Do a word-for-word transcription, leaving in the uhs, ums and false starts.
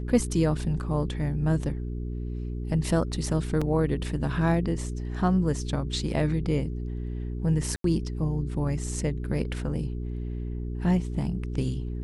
Christy often called her mother, and felt herself rewarded for the hardest, humblest job she ever did, when the sweet old voice said gratefully, "I thank thee